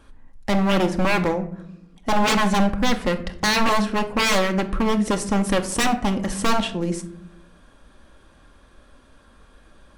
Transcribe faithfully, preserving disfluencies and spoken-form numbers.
and what is mobile, and what is imperfect always require the pre-existence of something essentially